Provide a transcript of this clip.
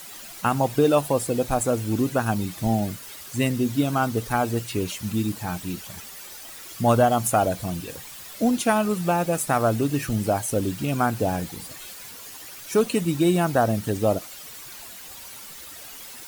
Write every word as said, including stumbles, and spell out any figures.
اما بلافاصله پس از ورود به همیلتون زندگی من به طرز چشمگیری تغییر کرد. مادرم سرطان گرفت. اون چند روز بعد از تولد شانزده سالگی من درگذشت. شوک دیگه‌ای هم در انتظارم.